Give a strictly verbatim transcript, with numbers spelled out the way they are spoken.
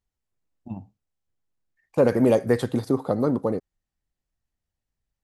Mm. Claro que mira, de hecho aquí lo estoy buscando y me pone